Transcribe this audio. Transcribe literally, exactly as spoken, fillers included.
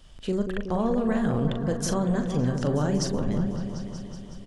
She looked all around, but saw nothing of the wise woman.